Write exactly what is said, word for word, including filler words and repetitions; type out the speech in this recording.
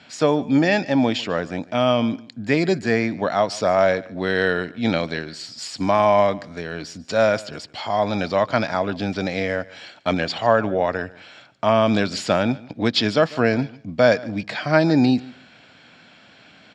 So men and moisturizing. Um, day to day, we're outside where, you know, there's smog, there's dust, there's pollen, there's all kind of allergens in the air. Um, there's hard water. Um, there's the sun, which is our friend, but we kind of need